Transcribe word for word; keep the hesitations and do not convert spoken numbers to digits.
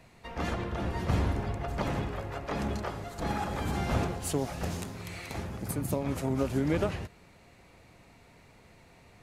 So, jetzt sind es noch ungefähr hundert Höhenmeter.